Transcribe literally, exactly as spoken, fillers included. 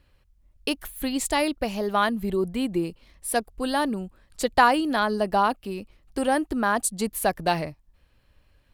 ਇੱਕ ਫ੍ਰੀਸਟਾਈਲ ਪਹਿਲਵਾਨ ਵਿਰੋਧੀ ਦੇ ਸਕਪੁਲਾ ਨੂੰ ਚਟਾਈ ਨਾਲ ਲਗਾ ਕੇ ਤੁਰੰਤ ਮੈਚ ਜਿੱਤ ਸਕਦਾ ਹੈ।